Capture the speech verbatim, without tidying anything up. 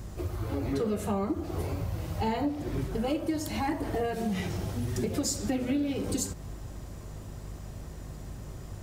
to the farm, and they just had, um, it was, they really just